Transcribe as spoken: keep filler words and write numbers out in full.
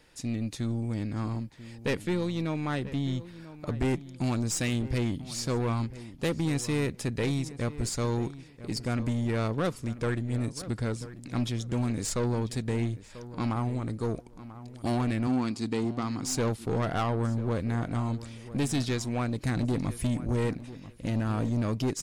listening to, and um, that feel, you know, might be a bit on the same page. So um, that being said, today's episode is going to be uh, roughly thirty minutes because I'm just doing it solo today. Um, I don't want to go on and on today by myself for an hour and whatnot. Um, this is just one to kind of get my feet wet and, uh, you know, get